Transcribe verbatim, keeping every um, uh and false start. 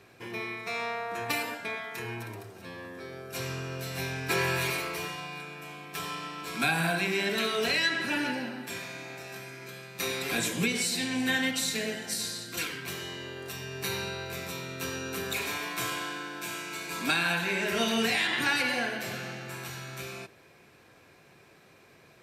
My little empire has risen and it sets. My little empire